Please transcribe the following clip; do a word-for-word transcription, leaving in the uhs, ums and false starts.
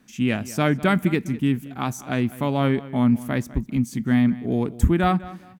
year. So don't forget to give us a follow on Facebook, Instagram, or Twitter.